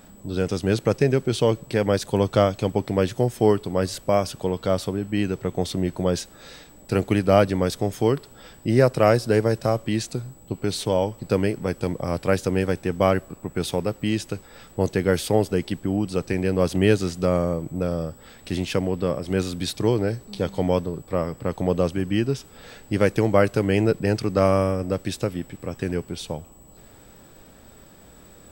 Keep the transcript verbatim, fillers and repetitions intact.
duzentas mesas para atender o pessoal que quer mais colocar, quer um pouquinho mais de conforto, mais espaço, colocar a sua bebida para consumir com mais tranquilidade, mais conforto. E atrás daí vai estar a pista do pessoal, que também vai atrás também vai ter bar para o pessoal da pista, vão ter garçons da equipe U D S atendendo as mesas da, da que a gente chamou das mesas bistrô, né, que acomodam para acomodar as bebidas, e vai ter um bar também dentro da, da pista V I P para atender o pessoal.